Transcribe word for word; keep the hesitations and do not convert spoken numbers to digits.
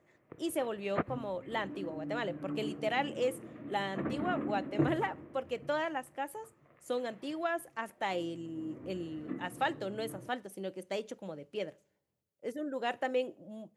y se volvió como la antigua Guatemala, porque literal es la antigua Guatemala, porque todas las casas son antiguas, hasta el, el asfalto, no es asfalto, sino que está hecho como de piedras. Es un lugar también